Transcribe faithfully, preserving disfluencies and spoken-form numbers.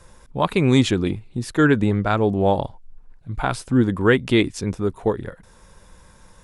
Walking leisurely, he skirted the embattled wall and passed through the great gates into the courtyard.